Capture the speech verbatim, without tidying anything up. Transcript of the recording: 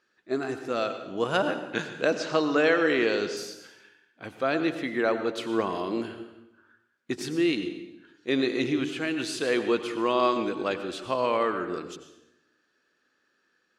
And I thought, what? That's hilarious. I finally figured out what's wrong. It's me. And he was trying to say what's wrong, that life is hard, or that